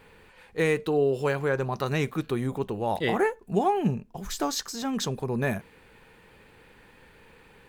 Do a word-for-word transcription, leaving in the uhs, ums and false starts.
えーとほやほやでまたね行くということは、ええ、あれワンアフターシックスジャンクションこのね